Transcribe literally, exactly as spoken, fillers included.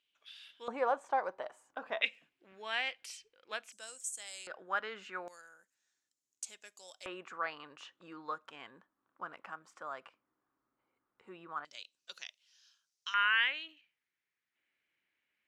Well, here, let's start with this. Okay. What, let's both say, what is your typical age range you look in when it comes to, like, who you want to date? Okay. I